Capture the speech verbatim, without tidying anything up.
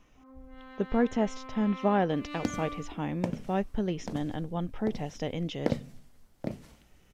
The protest turned violent outside his home, with five policemen and one protester injured.